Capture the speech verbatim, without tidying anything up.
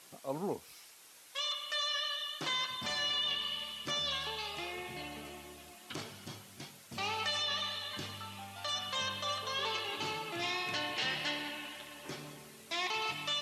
el blues.